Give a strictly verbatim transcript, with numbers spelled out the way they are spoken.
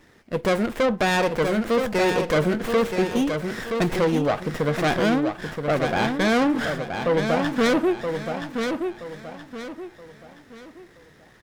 It doesn't feel bad, it doesn't feel scary, it doesn't feel freaky until you walk into the front room, or the bathroom, or the bathroom, or the bathroom, or the bathroom.